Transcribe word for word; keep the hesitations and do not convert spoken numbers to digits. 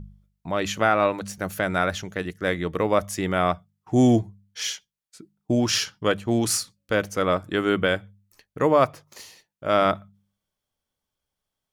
ma is vállalom, hogy szerintem fennállásunk egyik legjobb rovat címe a hús, hús vagy húsz perccel a jövőbe rovat. Uh,